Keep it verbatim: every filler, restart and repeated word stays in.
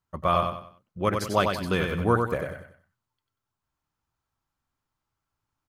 about what it's like to live and work there.